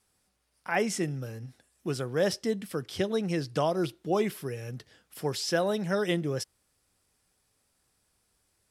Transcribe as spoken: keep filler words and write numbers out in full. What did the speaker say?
Eisenman was arrested for killing his daughter's boyfriend for selling her into a